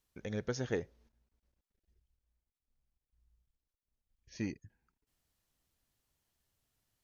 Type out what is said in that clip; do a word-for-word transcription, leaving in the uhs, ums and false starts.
en el P S G. Sí,